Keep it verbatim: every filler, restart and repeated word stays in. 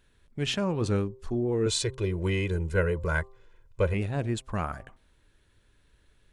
Michel was a poor, sickly weed and very black, but he had his pride.